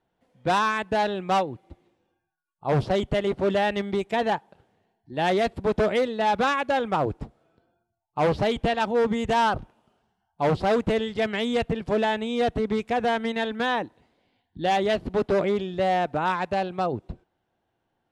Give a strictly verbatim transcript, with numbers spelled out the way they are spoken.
بعد الموت. أوصيت لفلان بكذا لا يثبت إلا بعد الموت. أوصيت له بدار، أوصيت للجمعية الفلانية بكذا من المال، لا يثبت إلا بعد الموت.